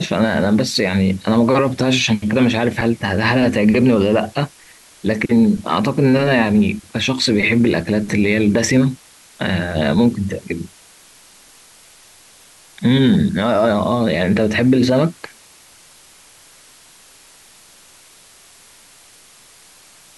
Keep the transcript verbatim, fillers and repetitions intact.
فانا انا بس يعني انا ما جربتهاش، عشان كده مش عارف هل هل هتعجبني ولا لا. لكن اعتقد ان انا يعني كشخص بيحب الاكلات اللي هي الدسمه، آه ممكن تعجبني. امم اه اه اه يعني انت بتحب السمك؟